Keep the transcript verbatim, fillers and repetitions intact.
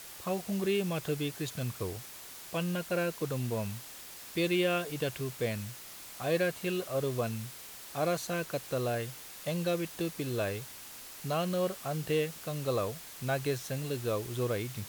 फावखुंग्रि माधवी कृष्णनखौ पन्नाकारा कुदुम्बम, पेरिया इडाथु पेन, आयराथिल ओरुवन, अरासा कट्टालाई, एंगा वीट्टू पिल्लाई, नान और अंधे कंगलआव नागेशजों लोगोआव जरायै दिन्थिदोंमोन।